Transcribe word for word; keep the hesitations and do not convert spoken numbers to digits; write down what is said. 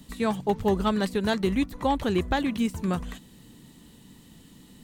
au programme national de lutte contre les paludismes.